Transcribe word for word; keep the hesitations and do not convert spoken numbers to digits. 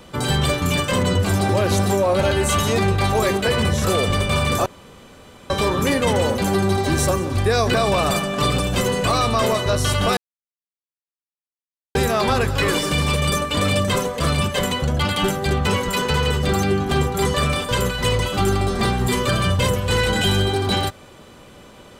Nuestro agradecimiento extenso a Saturnino y Santiago Cagua, Ama Huacaspay, Dina Márquez.